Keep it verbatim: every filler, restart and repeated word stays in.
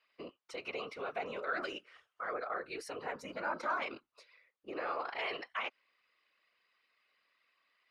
ticketing to a venue early, or I would argue sometimes even on time, you know, and I